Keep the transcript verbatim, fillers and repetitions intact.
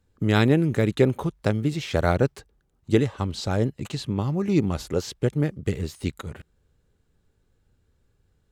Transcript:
میانین گرِ كین كھوت تمہِ وِزِ شرارت ییلہِ ہمساین أکس معمولی مسلس پیٹھ مےٚ بے عزتی کٔر۔